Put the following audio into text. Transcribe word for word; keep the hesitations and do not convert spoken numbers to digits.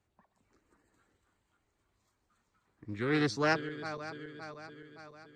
Enjoy this lap.